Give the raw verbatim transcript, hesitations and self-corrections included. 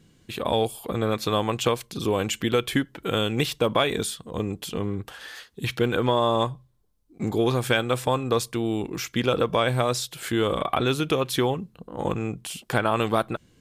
auch in der Nationalmannschaft so ein Spielertyp äh, nicht dabei ist. Und ähm, ich bin immer ein großer Fan davon, dass du Spieler dabei hast für alle Situationen. Und keine Ahnung, wir hatten